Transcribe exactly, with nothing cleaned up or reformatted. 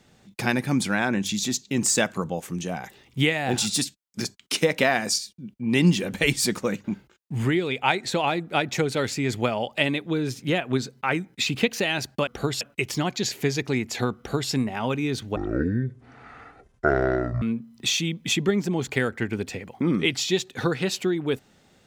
kind of comes around and she's just inseparable from Jack. Yeah. And she's just this kick-ass ninja, basically. Really? I so I, I chose R C as well. And it was, yeah, it was, I she kicks ass, but pers- it's not just physically, it's her personality as well. Um, she she brings the most character to the table. Mm. It's just her history with